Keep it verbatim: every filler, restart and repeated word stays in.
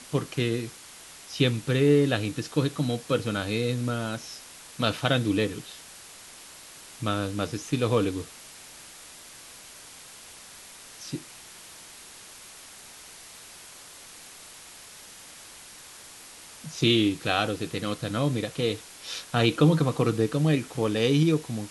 porque siempre la gente escoge como personajes más, más faranduleros, más, más estilo Hollywood. Sí, sí, claro, se te nota, ¿no? Mira que ahí como que me acordé como del colegio, como